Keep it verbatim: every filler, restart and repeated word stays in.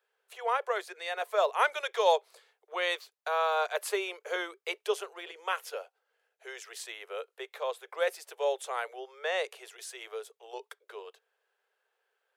few eyebrows in the N F L. I'm going to go with uh, a team who it doesn't really matter who's receiver, because the greatest of all time will make his receivers look good.